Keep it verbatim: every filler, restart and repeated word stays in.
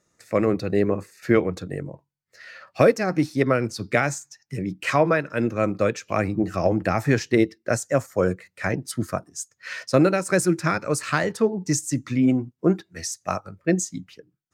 von Unternehmer für Unternehmer. Heute habe ich jemanden zu Gast, der wie kaum ein anderer im deutschsprachigen Raum dafür steht, dass Erfolg kein Zufall ist, sondern das Resultat aus Haltung, Disziplin und messbaren Prinzipien.